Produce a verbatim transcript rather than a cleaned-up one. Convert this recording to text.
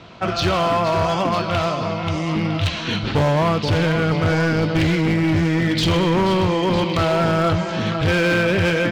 جانم فاطمه بی تو من